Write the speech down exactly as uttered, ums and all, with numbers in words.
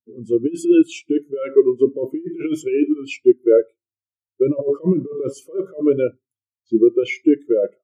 Unser Wissen ist Stückwerk und unser prophetisches Reden ist Stückwerk. Wenn aber kommen wird das Vollkommene, sie wird das Stückwerk